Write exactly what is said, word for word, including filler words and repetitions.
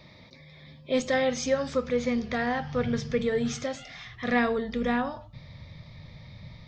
Esta versión fue presentada por los periodistas Raúl Durão